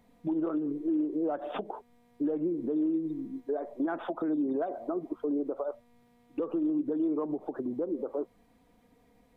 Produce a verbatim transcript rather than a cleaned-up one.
bu ñu doon laaj fukk léegi dañuy laaj ñaar fukk la ñuy laaj donc il faut ñu dafa dootuñu dañuy romb fukk di dem dafa